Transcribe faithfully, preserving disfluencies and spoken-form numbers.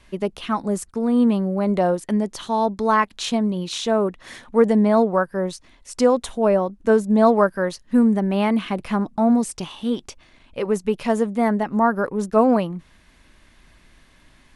The countless gleaming windows and the tall black chimneys showed where the mill workers still toiled, those mill workers whom the man had come almost to hate. It was because of them that Margaret was going.